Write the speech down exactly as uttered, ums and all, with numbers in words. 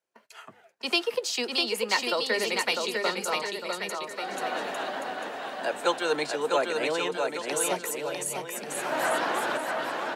Do you think you could shoot me using that filter that makes my cheekbones That filter that makes you look like an alien? Like an alien? Sexy, sexy, sexy.